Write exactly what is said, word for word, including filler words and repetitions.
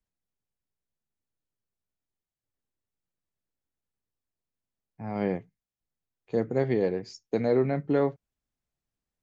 A ver, ¿qué prefieres? ¿Tener un empleo